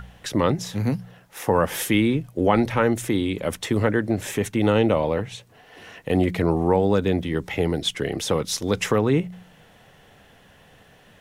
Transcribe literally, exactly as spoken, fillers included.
six months mm-hmm. for a fee, one-time fee of two hundred fifty-nine dollars, and you can roll it into your payment stream. So it's literally